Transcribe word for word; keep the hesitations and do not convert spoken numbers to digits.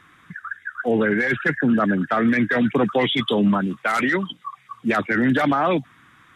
obedece fundamentalmente a un propósito humanitario y hacer un llamado